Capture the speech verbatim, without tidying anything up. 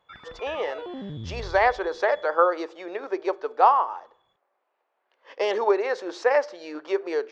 ten, Jesus answered and said to her, if you knew the gift of God, and who it is who says to you, give me a